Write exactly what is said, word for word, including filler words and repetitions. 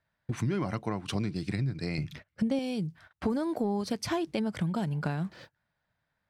분명히 말할 거라고 저는 얘기를 했는데. 근데 보는 곳의 차이 때문에 그런 거 아닌가요?